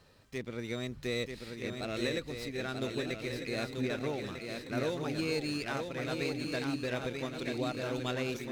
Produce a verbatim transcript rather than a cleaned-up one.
praticamente, praticamente eh, parallele considerando eh, quelle che, che ha qui a Roma. La Roma ieri apre la vendita libera per quanto riguarda Roma Lei